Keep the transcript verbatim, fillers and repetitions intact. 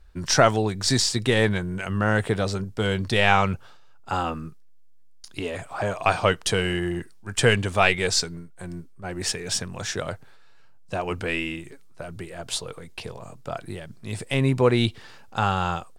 and travel exists again and America doesn't burn down, um, yeah, I, I hope to return to Vegas and, and maybe see a similar show. That would be that would be absolutely killer. But yeah, if anybody uh,